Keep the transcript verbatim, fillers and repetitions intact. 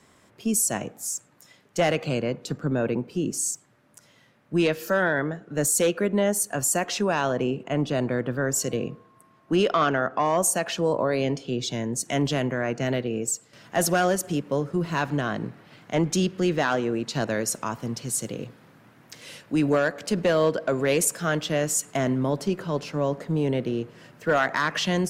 peace sites dedicated to promoting peace. We affirm the sacredness of sexuality and gender diversity. We honor all sexual orientations and gender identities, as well as people who have none, and deeply value each other's authenticity. We work to build a race-conscious and multicultural community through our actions